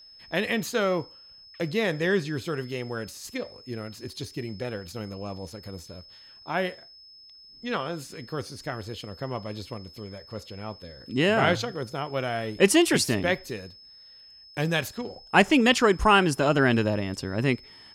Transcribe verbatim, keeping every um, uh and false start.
And and so, again, there's your sort of game where it's skill. You know, it's it's just getting better. It's knowing the levels, that kind of stuff. I, you know, as, of course, this conversation will come up. I just wanted to throw that question out there. Yeah. BioShock was not what I it's interesting. expected. And that's cool. I think Metroid Prime is the other end of that answer. I think